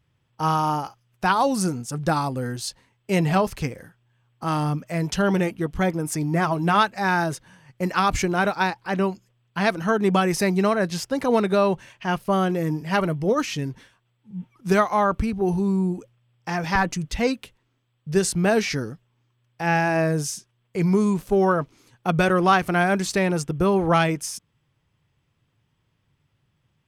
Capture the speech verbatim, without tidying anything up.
uh, thousands of dollars in healthcare um, and terminate your pregnancy now, not as an option. I don't, I, I don't, I haven't heard anybody saying, you know what, I just think I want to go have fun and have an abortion. There are people who have had to take this measure as a move for a better life. And I understand, as the bill writes,